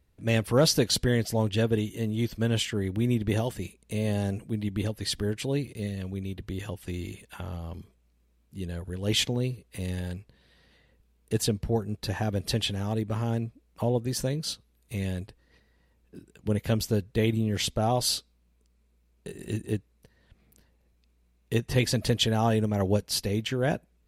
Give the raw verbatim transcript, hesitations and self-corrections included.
Man, for us to experience longevity in youth ministry, we need to be healthy, and we need to be healthy spiritually, and we need to be healthy, um, you know, relationally, and it's important to have intentionality behind all of these things. And when it comes to dating your spouse, it, it, it takes intentionality no matter what stage you're at.